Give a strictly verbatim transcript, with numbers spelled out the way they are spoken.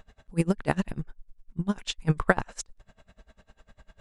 We looked at him, much impressed.